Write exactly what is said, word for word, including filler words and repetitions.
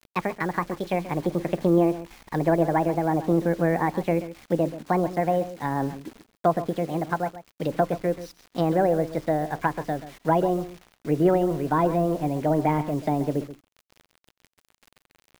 effort. I'm a classroom teacher. I've been teaching for fifteen years. A majority of the writers that were on the teams were, were uh, teachers. We did plenty of surveys, um, both of teachers and the public. We did focus groups, and really it was just a, a process of writing, reviewing, revising, and then going back and saying, did we